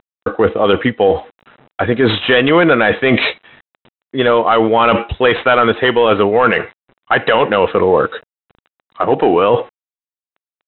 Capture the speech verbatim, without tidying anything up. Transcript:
work with other people, I think is genuine, and I think, you know, I want to place that on the table as a warning. I don't know if it'll work. I hope it will.